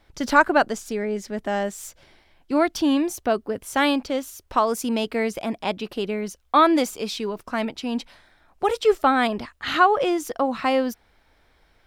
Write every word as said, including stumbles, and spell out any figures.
To talk about this series with us, your team spoke with scientists, policymakers, and educators on this issue of climate change. What did you find? How is Ohio's